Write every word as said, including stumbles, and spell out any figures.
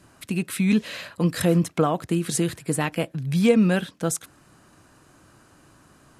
Gefühl und können plagten Eifersüchtigen sagen, wie man das